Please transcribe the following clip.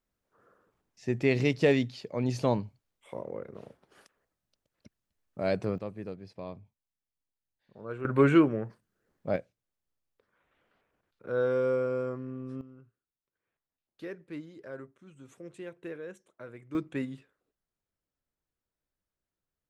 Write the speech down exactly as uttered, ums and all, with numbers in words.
C'était Reykjavik, en Islande. Oh ouais, non. Ouais, tant tant pis, tant pis, c'est pas grave. On a joué le beau jeu au moins. Ouais. Euh, Quel pays a le plus de frontières terrestres avec d'autres pays?